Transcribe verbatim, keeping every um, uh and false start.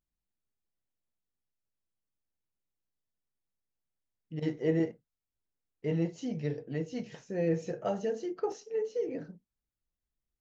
Les- Et les, et les tigres, les tigres, c'est c'est asiatique aussi, les tigres.